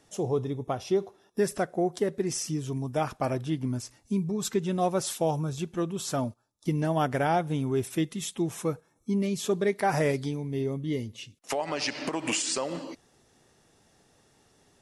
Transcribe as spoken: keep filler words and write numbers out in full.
O Rodrigo Pacheco destacou que é preciso mudar paradigmas em busca de novas formas de produção que não agravem o efeito estufa e nem sobrecarreguem o meio ambiente. Formas de produção